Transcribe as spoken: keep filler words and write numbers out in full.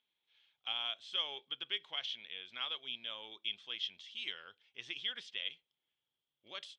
Uh, so, but the big question is, now that we know inflation's here, is it here to stay? What's